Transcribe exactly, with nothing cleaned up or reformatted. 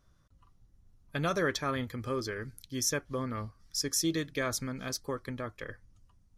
Another Italian composer, Giuseppe Bonno, succeeded Gassmann as court conductor.